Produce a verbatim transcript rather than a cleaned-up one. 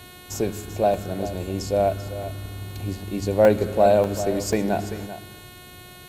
Massive flair for them, isn't he? He's, uh, he's, he's a very good player. Obviously, we've seen that